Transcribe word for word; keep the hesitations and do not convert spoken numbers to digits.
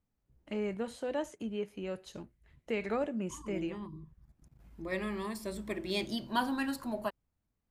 Eh, dos horas y dieciocho. Terror, Ah, misterio. bueno. Bueno, no, está súper bien. Y más o menos como cuál.